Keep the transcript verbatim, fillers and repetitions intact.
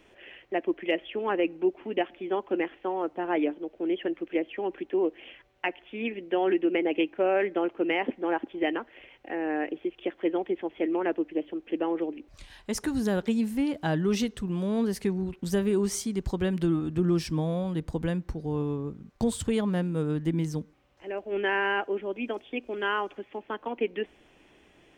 la population, avec beaucoup d'artisans, commerçants euh, par ailleurs. Donc on est sur une population plutôt active dans le domaine agricole, dans le commerce, dans l'artisanat. Euh, et c'est ce qui représente essentiellement la population de Plébain aujourd'hui. Est-ce que vous arrivez à loger tout le monde ? Est-ce que vous, vous avez aussi des problèmes de, de logement, des problèmes pour euh, construire même euh, des maisons ? Alors on a aujourd'hui identifié qu'on a entre cent cinquante et deux cents